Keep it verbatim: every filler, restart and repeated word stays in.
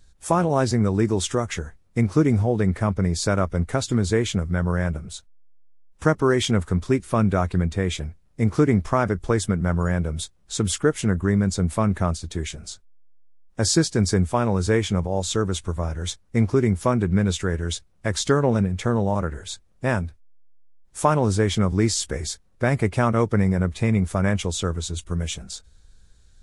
Finalizing the legal structure, including holding company setup and customization of memorandums. Preparation of complete fund documentation, including private placement memorandums, subscription agreements and fund constitutions. Assistance in finalization of all service providers, including fund administrators, external and internal auditors, and finalization of leased space, bank account opening and obtaining financial services permissions.